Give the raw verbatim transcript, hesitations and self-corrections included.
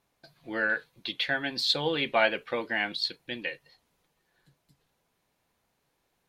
were determined solely by the programs submitted.